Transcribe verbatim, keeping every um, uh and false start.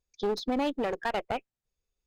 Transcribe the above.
कि उसमें ना एक लड़का रहता है